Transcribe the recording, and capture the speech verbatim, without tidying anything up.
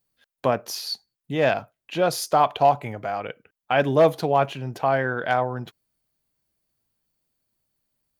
But, yeah, just stop talking about it. I'd love to watch an entire hour and